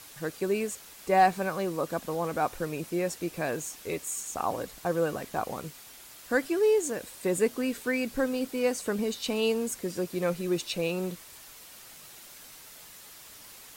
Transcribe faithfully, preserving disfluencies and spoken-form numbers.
Hercules, definitely look up the one about Prometheus because it's solid. I really like that one. Hercules physically freed Prometheus from his chains because, like, you know, he was chained.